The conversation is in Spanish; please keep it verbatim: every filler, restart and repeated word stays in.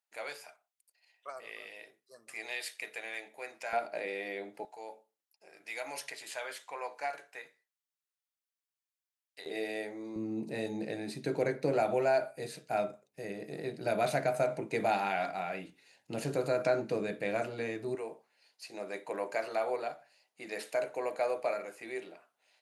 cabeza. Claro, eh, claro, tienes que tener en cuenta eh, un poco, eh, digamos que si sabes colocarte eh, en, en el sitio correcto, la bola es a- eh, la vas a cazar porque va a- ahí. No se trata tanto de pegarle duro, sino de colocar la bola y de estar colocado para recibirla.